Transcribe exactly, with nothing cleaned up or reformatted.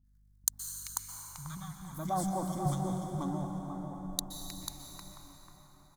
babau kopi mango.